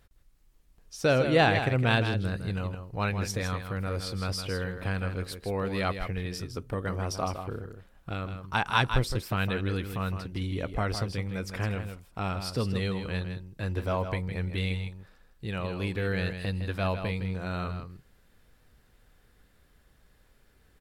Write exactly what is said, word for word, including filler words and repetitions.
So, so yeah, yeah, I can, I can imagine, imagine that, you know, you know wanting, wanting to stay on for another semester, semester and kind of explore the opportunities that the program has to offer. Um, I, I personally find it really fun to be a part of something that's kind of uh, still new and, and developing and being, you know, a leader and, and developing um,